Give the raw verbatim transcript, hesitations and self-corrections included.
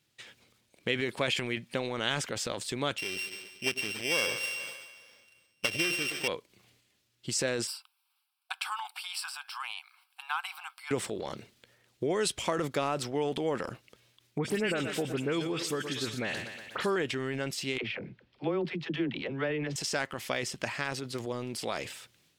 Maybe a question we don't want to ask ourselves too much is, which is worse? But here's his quote. He says, "Eternal peace is a dream, and not even a beautiful one. War is part of God's world order. Within it unfold the noblest virtues of men, courage and renunciation, loyalty to duty, and readiness to sacrifice at the hazards of one's life.